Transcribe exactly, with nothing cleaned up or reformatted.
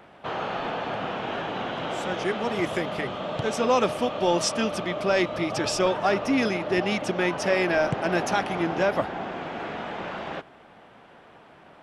So Jim, what are you thinking? There's a lot of football still to be played, Peter, so ideally they need to maintain a, an attacking endeavour.